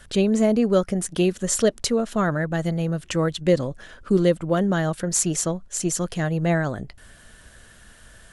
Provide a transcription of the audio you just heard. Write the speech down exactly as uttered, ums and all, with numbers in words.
James Andy Wilkins gave the slip to a farmer by the name of George Biddle, who lived one mile from Cecil, Cecil County, Maryland.